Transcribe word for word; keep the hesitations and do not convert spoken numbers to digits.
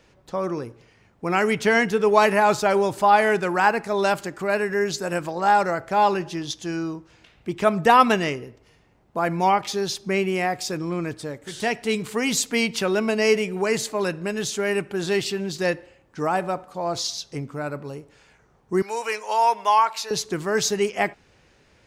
Totally. When I return to the White House, I will fire the radical left accreditors that have allowed our colleges to become dominated by Marxists, maniacs, and lunatics. Protecting free speech, eliminating wasteful administrative positions that drive up costs incredibly, removing all Marxist diversity,